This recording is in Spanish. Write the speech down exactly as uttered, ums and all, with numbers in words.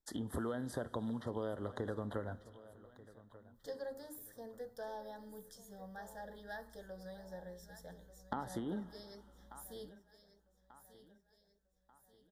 influencers con mucho poder los que lo controlan. Yo creo que es gente todavía muchísimo más arriba que los dueños de redes sociales. Ah, o sea, ¿sí? Porque, sí.